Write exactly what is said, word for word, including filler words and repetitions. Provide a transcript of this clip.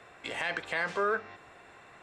You happy camper?